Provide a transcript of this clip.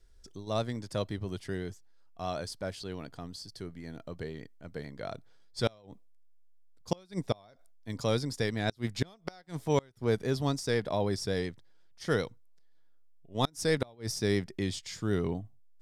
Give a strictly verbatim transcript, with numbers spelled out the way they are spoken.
loving to tell people the truth, uh, especially when it comes to, to being obey, obeying God. So, closing thought and closing statement, as we've jumped back and forth with is once saved, always saved, true. Once saved, always saved is true